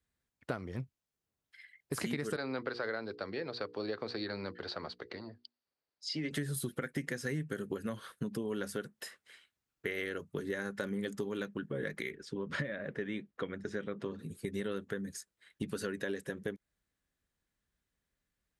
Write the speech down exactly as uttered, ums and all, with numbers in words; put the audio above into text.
También. Es que sí, quería pero... estar en una empresa grande también, o sea, podría conseguir en una empresa más pequeña. Sí, de hecho hizo sus prácticas ahí, pero pues no, no tuvo la suerte. Pero pues ya también él tuvo la culpa, ya que su papá, te di, comenté hace rato, ingeniero de Pemex, y pues ahorita él está en Pemex.